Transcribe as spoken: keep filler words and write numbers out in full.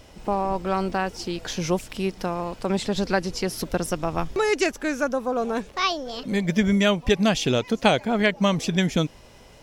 pooglądać i krzyżówki, to, to myślę, że dla dzieci jest super zabawa. Moje dziecko jest zadowolone. Fajnie. Gdybym miał piętnaście lat, to tak, a jak mam siedemdziesiąt